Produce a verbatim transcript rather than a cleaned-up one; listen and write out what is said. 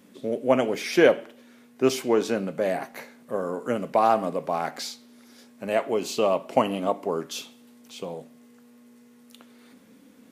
when it was shipped, this was in the back, or in the bottom of the box, and that was uh, pointing upwards. So